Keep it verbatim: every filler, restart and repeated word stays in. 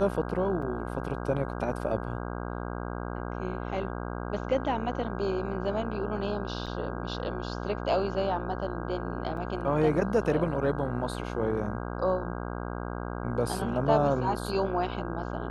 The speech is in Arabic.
فترة والفترة التانية كنت قاعد في أبها. أوكي، حلو. بس جدة عامةً ب من زمان بيقولوا إن هي مش مش مش strict أوي زي عامةً الدن الأماكن آه، هي التانية جدة في تقريبًا قريبة من مصر شوية يعني. آه. بس أنا رُحتها إنما بس قعدت الس يوم واحد مثلًا.